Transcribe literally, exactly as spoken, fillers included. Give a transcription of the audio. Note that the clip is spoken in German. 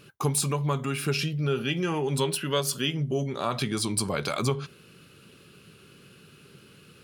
kommst du nochmal durch verschiedene Ringe und sonst wie was, Regenbogenartiges und so weiter. Also